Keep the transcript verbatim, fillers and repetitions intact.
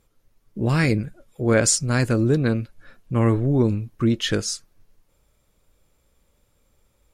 Wine wears neither linen nor woolen breeches.